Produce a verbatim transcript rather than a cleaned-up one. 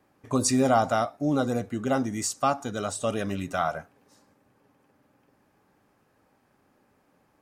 È considerata una delle più grandi disfatte della storia militare.